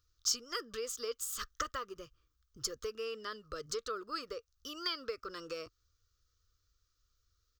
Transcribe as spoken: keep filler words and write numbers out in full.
ಚಿನ್ನದ ಬ್ರೇಸ್ಲೆಟ್ ಸಖತ್ತಾಗಿದೆ. ಜೊತೆಗೆ ನನ್ ಬಜೆಟ್ ಒಳಗೂ ಇದೆ. ಇನ್ನೇನ್ ಬೇಕು ನಂಗೆ?